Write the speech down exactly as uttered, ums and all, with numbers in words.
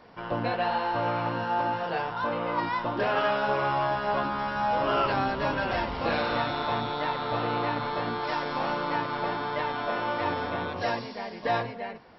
Daddy, daddy, daddy.